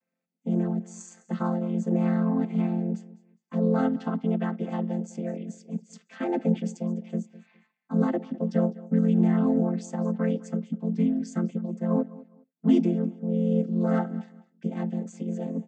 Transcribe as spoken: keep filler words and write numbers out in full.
You know, it's the holidays now, and I love talking about the Advent series. It's kind of interesting because a lot of people don't really know or celebrate. Some people do, some people don't. We do. We love the Advent season.